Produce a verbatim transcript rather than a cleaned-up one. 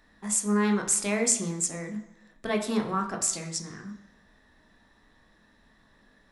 Yes, when I am upstairs, he answered, but I can't walk upstairs now.